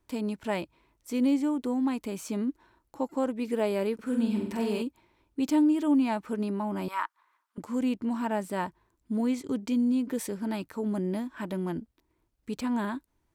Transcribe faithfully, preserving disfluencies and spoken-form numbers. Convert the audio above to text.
मायथाइनिफ्राय जिनैजौ the' मायथाइसिम ख'खर बिग्रायारिफोरनि हेंथायै बिथांनि रौनियाफोरनि मावनाया घुरिद महाराजा मुइज उद दीननि गोसो होनायखौ मोननो हादोंमोन। बिथाङा